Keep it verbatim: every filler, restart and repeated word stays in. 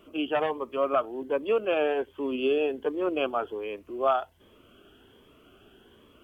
ဒီချတော့မပြောတတ်ဘူးတမျိုးနယ်ဆိုရင်တမျိုးနယ်မှာဆိုရင် तू က